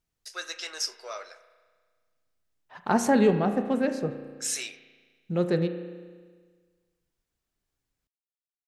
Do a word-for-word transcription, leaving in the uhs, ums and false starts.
Después de que Nezuko habla. ¿Ha salido más después de eso? Sí. No tenía